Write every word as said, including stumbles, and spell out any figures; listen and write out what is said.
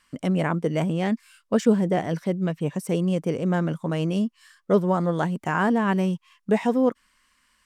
الأمير عبد اللهيان وشهداء الخدمة في حسينية الإمام الخميني رضوان الله تعالى عليه بحضور